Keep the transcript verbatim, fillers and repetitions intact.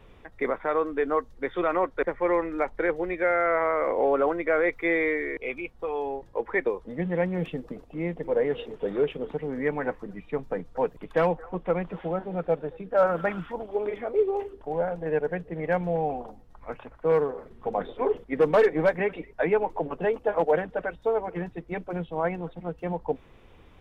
que pasaron de, nor- de sur a norte. Estas fueron las tres únicas, o la única vez que he visto objetos. Yo en el año ochenta y siete, por ahí ochenta y ocho, nosotros vivíamos en la fundición Paipote. Estábamos justamente jugando una tardecita baby fútbol con mis amigos, jugando, y de repente miramos al sector como al sur, y don Mario iba a creer que habíamos como treinta o cuarenta personas, porque en ese tiempo, en esos años, nosotros hacíamos como